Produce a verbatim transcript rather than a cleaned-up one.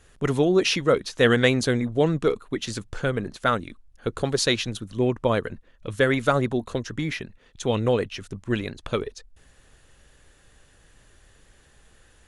But of all that she wrote, there remains only one book which is of permanent value. Her conversations with Lord Byron, a very valuable contribution to our knowledge of the brilliant poet.